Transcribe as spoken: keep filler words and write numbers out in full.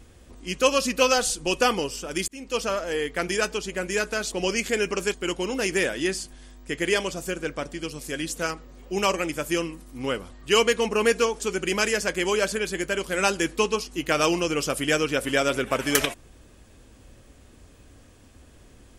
Y todos y todas votamos a distintos eh, candidatos y candidatas, como dije en el proceso, pero con una idea, y es que queríamos hacer del Partido Socialista una organización nueva. Yo me comprometo de primarias a que voy a ser el secretario general de todos y cada uno de los afiliados y afiliadas del Partido Socialista.